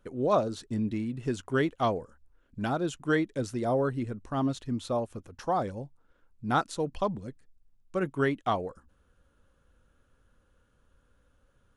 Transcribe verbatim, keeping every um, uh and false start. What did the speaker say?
It was, indeed, his great hour, not as great as the hour he had promised himself at the trial, not so public, but a great hour.